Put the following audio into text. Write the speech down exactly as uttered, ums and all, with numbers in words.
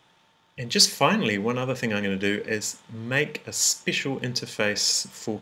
And just finally, one other thing I'm going to do is make a special interface for